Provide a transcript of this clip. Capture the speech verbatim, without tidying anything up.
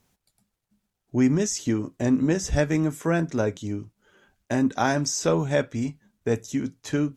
We miss you and miss having a friend like you, and I'm so happy that you two